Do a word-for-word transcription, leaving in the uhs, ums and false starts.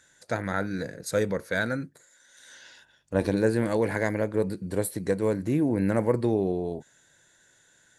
افتح محل سايبر فعلا. انا كان لازم اول حاجه اعملها جراد- دراسه الجدول دي، وان انا برضو